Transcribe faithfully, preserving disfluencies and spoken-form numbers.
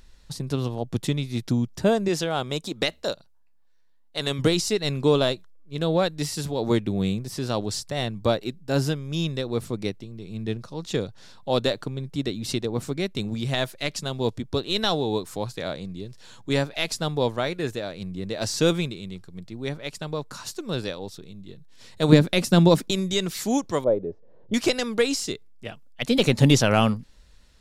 in terms of opportunity to turn this around, make it better, and embrace it and go like, you know what, this is what we're doing, this is our stand, but it doesn't mean that we're forgetting the Indian culture or that community that you say that we're forgetting. We have X number of people in our workforce that are Indians. We have X number of riders that are Indian, that are serving the Indian community. We have X number of customers that are also Indian. And we have X number of Indian food providers. You can embrace it. Yeah, I think they can turn this around